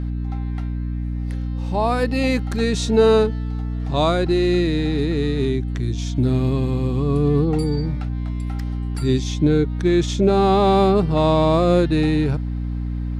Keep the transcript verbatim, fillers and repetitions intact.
Hare Krishna, Hare Krishna, Krishna Krishna, Hare Hare.